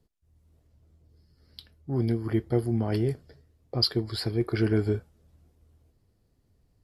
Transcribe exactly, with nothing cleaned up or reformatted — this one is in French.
Vous ne voulez pas vous marier parce que vous savez que je le veux.